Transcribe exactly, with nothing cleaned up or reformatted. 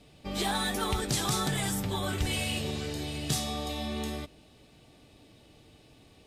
Ya no llores por mí.